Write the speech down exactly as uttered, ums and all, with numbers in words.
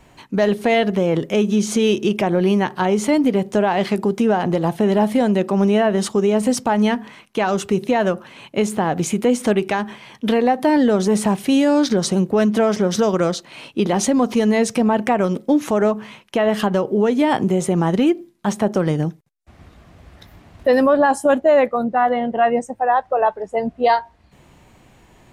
Belfer-Del, A G C y Carolina Eisen, directora ejecutiva de la Federación de Comunidades Judías de España, que ha auspiciado esta visita histórica, relatan los desafíos, los encuentros, los logros y las emociones que marcaron un foro que ha dejado huella desde Madrid hasta Toledo. Tenemos la suerte de contar en Radio Sefarat con la presencia